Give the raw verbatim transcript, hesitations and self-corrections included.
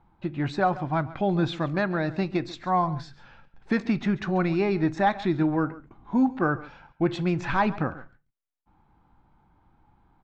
It yourself, if I'm pulling this from memory, I think it's Strong's fifty-two twenty-eight. It's actually the word hooper, which means hyper.